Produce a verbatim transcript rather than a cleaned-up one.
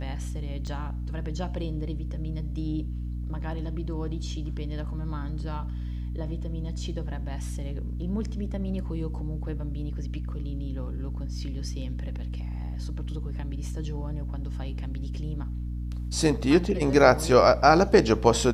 dovrebbe essere già, dovrebbe già prendere vitamina D, magari la B dodici, dipende da come mangia, la vitamina C dovrebbe essere, il multivitaminico io comunque ai bambini così piccolini lo, lo consiglio sempre, perché soprattutto con i cambi di stagione o quando fai i cambi di clima. Senti, io ti ringrazio, alla peggio posso